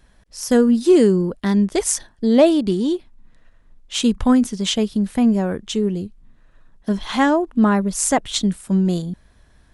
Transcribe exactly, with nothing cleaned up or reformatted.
So you and this lady," she pointed a shaking finger at Julie, "have held my reception for me.